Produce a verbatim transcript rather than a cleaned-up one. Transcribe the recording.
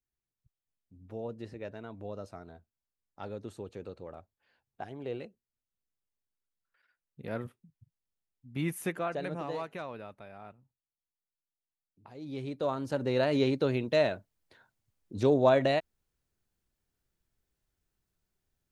बहुत, जिसे कहते हैं ना, बहुत आसान है, अगर तू सोचे तो थोड़ा टाइम ले ले। यार बीच से चल काटने मैं पे तुझे, हवा क्या हो जाता है यार? भाई यही तो आंसर दे रहा है, यही तो हिंट है, जो वर्ड है।